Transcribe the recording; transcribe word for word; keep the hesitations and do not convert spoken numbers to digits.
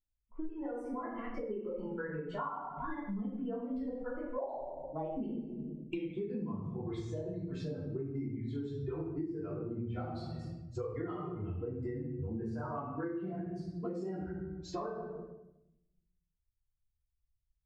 Who knows who aren't actively looking for a new job, but might be open to the perfect role, like me. In a given month, over seventy percent of LinkedIn users don't visit other leading job sites. So if you're not looking on LinkedIn, don't miss out on great candidates like Sandra. Start